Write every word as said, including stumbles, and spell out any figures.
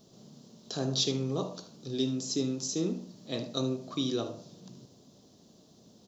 Tan Cheng Lock Lin Hsin Hsin and Ng Quee Lam